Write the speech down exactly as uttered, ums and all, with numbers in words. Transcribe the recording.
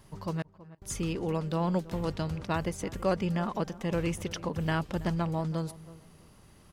komemoraciji u Londonu povodom dvadeset godina od terorističkog napada na londonsku